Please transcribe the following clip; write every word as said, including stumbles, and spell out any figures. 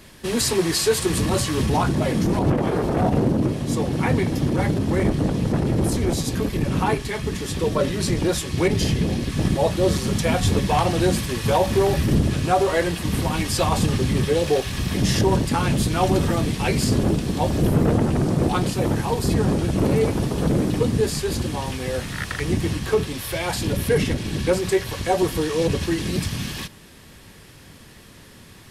use some of these systems unless you were blocked by a drum, by a wall. So I'm in direct wind. You can see this is cooking at high temperature still by using this windshield. All it does is attach to the bottom of this through Velcro. Another item from Flying Saucer will be available in short time. So now whether you're on the ice, out alongside your house here in the day, you put this system on there and you can be cooking fast and efficient. It doesn't take forever for your oil to preheat.